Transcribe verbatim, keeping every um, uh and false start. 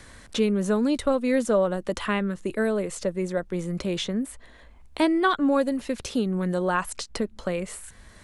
Jane was only twelve years old at the time of the earliest of these representations, and not more than fifteen when the last took place.